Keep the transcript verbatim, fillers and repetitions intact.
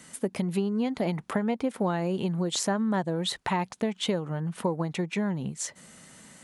the convenient and primitive way in which some mothers packed their children for winter journeys.